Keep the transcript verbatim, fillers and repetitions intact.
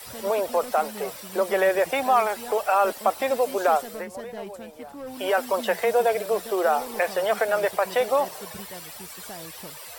Muy importante. Lo que le decimos al, al Partido Popular y al consejero de Agricultura, el señor Fernández Pacheco,